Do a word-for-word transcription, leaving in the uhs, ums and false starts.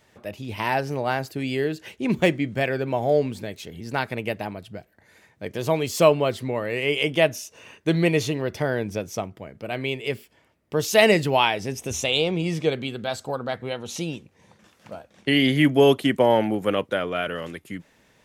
that he has in the last two years, he might be better than Mahomes next year. He's not going to get that much better. Like, there's only so much more. It, it gets diminishing returns at some point. But, I mean, if percentage-wise it's the same, he's going to be the best quarterback we've ever seen. But he he will keep on moving up that ladder on the Q B.